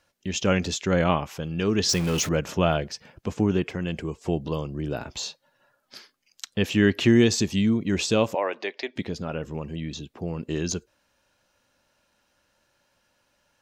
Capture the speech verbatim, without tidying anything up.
you're starting to stray off and noticing those red flags before they turn into a full-blown relapse. If you're curious if you yourself are addicted, because not everyone who uses porn is,